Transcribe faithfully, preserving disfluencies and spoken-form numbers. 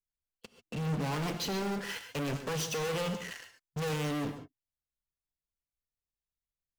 you want it to and you're frustrated, then